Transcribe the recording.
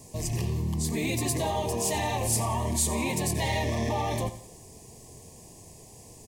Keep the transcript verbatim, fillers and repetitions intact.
Sweetest notes and saddest songs, sweetest and immortal.